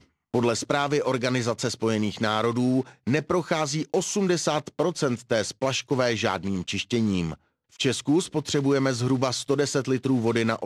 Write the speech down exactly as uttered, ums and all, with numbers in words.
Podle zprávy Organizace spojených národů neprochází osmdesát procent té splaškové žádným čištěním. V Česku spotřebujeme zhruba sto deset litrů vody na